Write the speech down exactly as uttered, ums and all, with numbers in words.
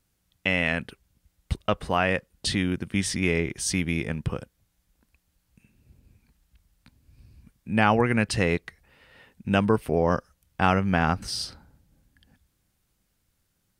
and p- apply it to the V C A C V input. Now we're going to take number four out of maths